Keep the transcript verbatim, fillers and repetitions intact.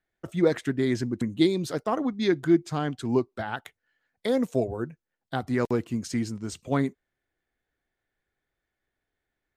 a few extra days in between games, I thought it would be a good time to look back and forward at the L A Kings season at this point.